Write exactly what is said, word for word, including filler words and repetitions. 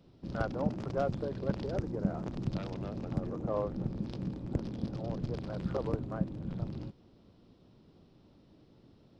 Now don't, for God's sake, let the other get out. I will not let uh, you because I don't want to get in that trouble. It might